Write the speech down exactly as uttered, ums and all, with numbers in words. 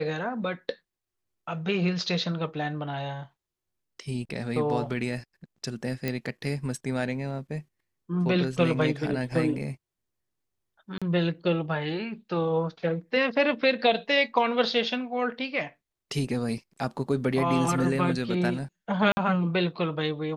वगैरह, बट अभी hill station का प्लान बनाया है। ठीक है भाई, तो बहुत बढ़िया है। चलते हैं फिर इकट्ठे, मस्ती मारेंगे वहाँ पे, फोटोज बिल्कुल लेंगे, भाई, खाना बिल्कुल। खाएंगे। बिल्कुल भाई। तो चलते हैं फिर फिर करते हैं कॉन्वर्सेशन कॉल, ठीक है। ठीक है भाई, आपको कोई बढ़िया डील्स और मिले मुझे बाकी, बताना। हाँ हाँ बिल्कुल भाई भाई,